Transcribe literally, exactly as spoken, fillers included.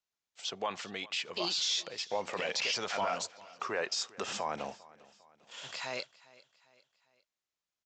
So one from each of each. us, basically. One from yeah, each. To get to the final. Creates the final. Okay.